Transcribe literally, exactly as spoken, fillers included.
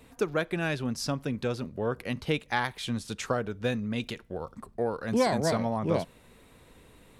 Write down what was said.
have to recognize when something doesn't work and take actions to try to then make it work, or and, yeah, and right. some along yeah. those.